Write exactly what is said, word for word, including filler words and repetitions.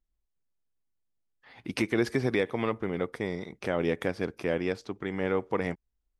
¿Y qué crees que sería como lo primero que, que habría que hacer? ¿Qué harías tú primero, por ejemplo?